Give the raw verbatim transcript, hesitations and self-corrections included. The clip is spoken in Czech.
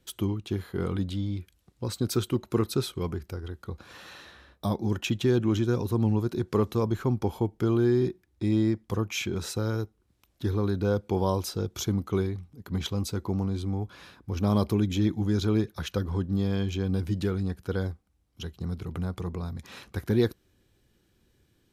cestu těch lidí, vlastně cestu k procesu, abych tak řekl. A určitě je důležité o tom mluvit i proto, abychom pochopili i proč se tihle lidé po válce přimkli k myšlence komunismu. Možná natolik, že ji uvěřili až tak hodně, že neviděli některé, řekněme, drobné problémy. Tak tedy jak